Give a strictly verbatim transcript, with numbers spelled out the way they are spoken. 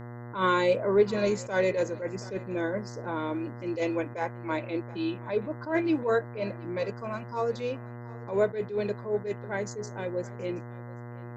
I originally started as a registered nurse um, and then went back to my N P. I currently work in medical oncology. However, during the COVID crisis, I was in